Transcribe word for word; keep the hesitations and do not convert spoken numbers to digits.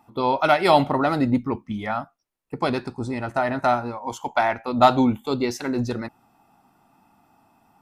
Allora, io ho un problema di diplopia, che poi detto così in realtà, in realtà ho scoperto da adulto di essere leggermente